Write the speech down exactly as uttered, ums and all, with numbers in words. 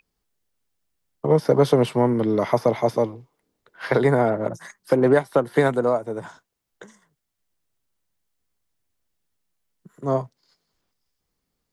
خلاص يا باشا، مش مهم اللي حصل حصل. خلينا في اللي بيحصل فينا دلوقتي ده. اه.